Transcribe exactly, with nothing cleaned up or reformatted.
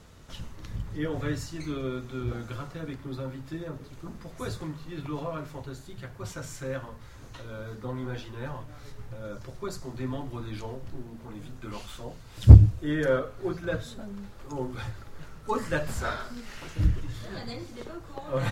Et on va essayer de, de gratter avec nos invités un petit peu. Pourquoi est-ce qu'on utilise l'horreur et le fantastique? À quoi ça sert euh, dans l'imaginaire? euh, Pourquoi est-ce qu'on démembre des gens ou qu'on les vide de leur sang? Et euh, au-delà de, au, au-delà de ça... L'analyse n'est pas au courant.